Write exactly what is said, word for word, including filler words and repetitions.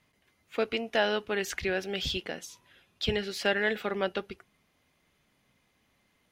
Fue pintado por escribas mexicas, quienes usaron el formato pictórico de la pintura.